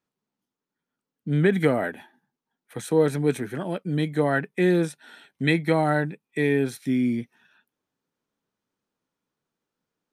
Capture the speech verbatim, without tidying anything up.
Midgard for Swords and Wizardry. If you don't know what Midgard is, Midgard is the